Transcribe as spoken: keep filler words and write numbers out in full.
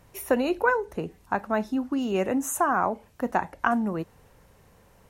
Aethon ni ei gweld hi ac mae hi wir yn sâl gydag annwyd.